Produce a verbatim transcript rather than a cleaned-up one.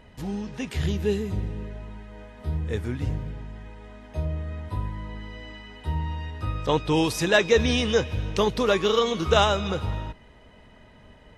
Vous décrivez Evelyne. Tantôt c'est la gamine, tantôt la grande dame.